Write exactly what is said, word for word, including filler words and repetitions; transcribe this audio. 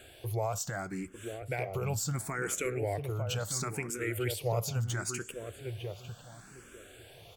of Lost Abbey, Lost Matt Abbey. Brindleton of Firestone Walker, Jeff Stuffings and Avery Swanson of Jester.